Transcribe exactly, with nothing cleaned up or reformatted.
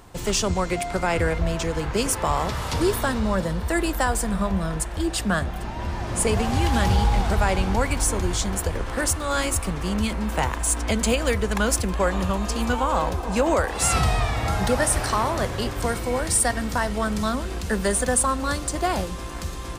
Official mortgage provider of Major League Baseball, we fund more than thirty thousand home loans each month, saving you money and providing mortgage solutions that are personalized, convenient, and fast, and tailored to the most important home team of all, yours. Give us a call at eight four four, seven five one, LOAN or visit us online today.